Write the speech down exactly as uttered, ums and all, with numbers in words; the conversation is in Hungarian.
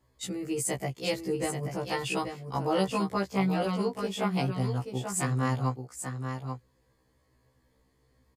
s művészetek értő bemutatása a Balaton partján nyaralók és a helyben lakók számára.